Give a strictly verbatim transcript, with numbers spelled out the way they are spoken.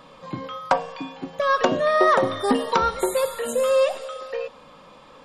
Tengah kembang siji